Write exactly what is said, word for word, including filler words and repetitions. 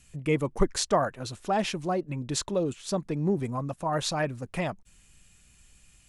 It gave a quick start as a flash of lightning disclosed something moving on the far side of the camp.